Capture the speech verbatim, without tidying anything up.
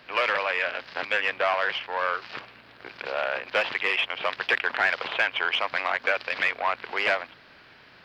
literally a, a million dollars for uh, investigation of some particular kind of a sensor or something like that they may want that we haven't